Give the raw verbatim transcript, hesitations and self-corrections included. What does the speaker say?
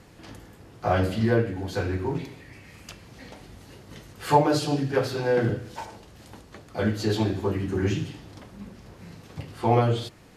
à une filiale du groupe Salveco. Formation du personnel à l'utilisation des produits écologiques. Formation